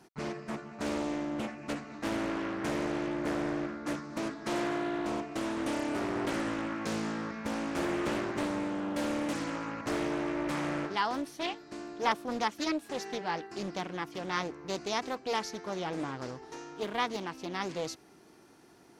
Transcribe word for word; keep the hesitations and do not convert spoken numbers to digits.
La ONCE, la Fundación Festival Internacional de Teatro Clásico de Almagro y Radio Nacional de España